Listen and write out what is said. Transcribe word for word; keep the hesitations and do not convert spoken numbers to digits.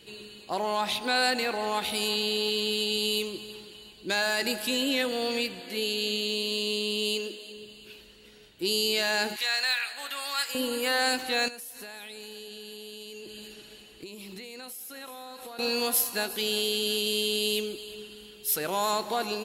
الرحمن الرحيم مالك يوم الدين إياك نعبد وإياك نستعين اهدنا الصراط المستقيم صراط